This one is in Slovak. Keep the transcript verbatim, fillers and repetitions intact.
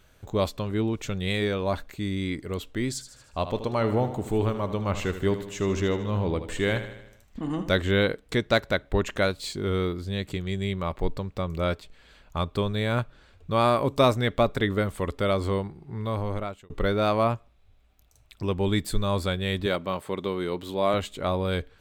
ku Aston Villu, čo nie je ľahký rozpis, ale potom majú vonku Fulham a doma Sheffield, čo už je o mnoho lepšie. Uh-huh. Takže keď tak, tak počkať uh, s niekým iným a potom tam dať Antonia. No a otázne je Patrick Bamford, teraz ho mnoho hráčov predáva, lebo Leedsu naozaj nejde a Bamfordovi obzvlášť, ale